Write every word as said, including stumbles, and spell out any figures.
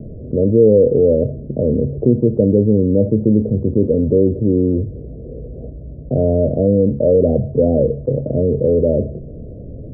Nigeria or I don't know, school system doesn't necessarily concentrate on those who uh, aren't all that bright or aren't all that